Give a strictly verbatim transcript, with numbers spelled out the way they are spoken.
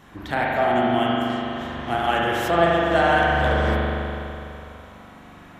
And tack on them on, on either side of that.